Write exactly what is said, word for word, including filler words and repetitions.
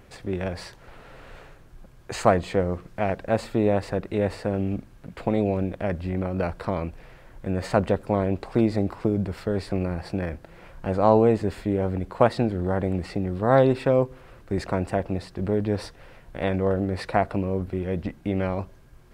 S V S slideshow at s v s at e s m twenty-one at gmail dot com. In the subject line, please include the first and last name. As always, if you have any questions regarding the Senior Variety Show, please contact Mister Burgess and or Miz Kakamo via email